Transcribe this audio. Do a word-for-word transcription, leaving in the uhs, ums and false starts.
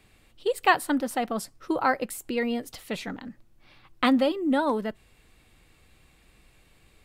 He's got some disciples who are experienced fishermen, and they know that